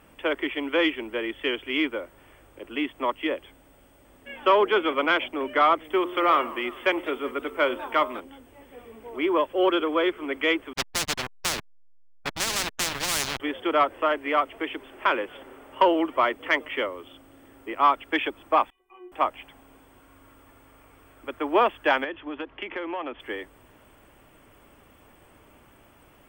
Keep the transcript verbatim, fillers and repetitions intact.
Turkish invasion very seriously either, at least not yet. Soldiers of the National Guard still surround the centres of the deposed government. We were ordered away from the gates of the we stood outside the Archbishop's palace, holed by tank shells. The Archbishop's bust untouched. But the worst damage was at Kiko Monastery.